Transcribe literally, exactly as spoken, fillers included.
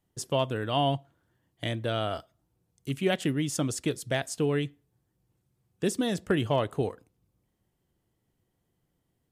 his father at all. And uh, if you actually read some of Skip's backstory, this man is pretty hardcore.